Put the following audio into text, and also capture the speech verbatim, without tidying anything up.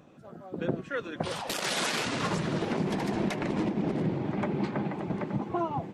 But I'm sure the